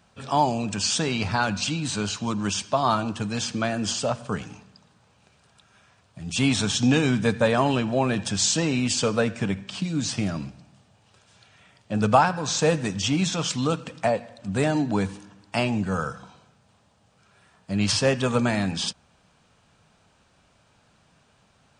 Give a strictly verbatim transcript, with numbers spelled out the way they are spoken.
on to see how Jesus would respond to this man's suffering. And Jesus knew that they only wanted to see so they could accuse him. And the Bible said that Jesus looked at them with anger. And he said to the man,